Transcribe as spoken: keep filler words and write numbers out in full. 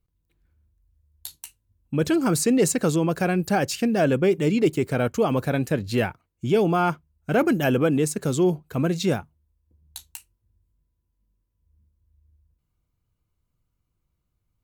Mutum hamsin ne suka zo makaranta a cikin ɗalibai ɗari da ke karatu a makarantar jiya. Yau ma, rabin ɗaliban ne suka zo kamar jiya.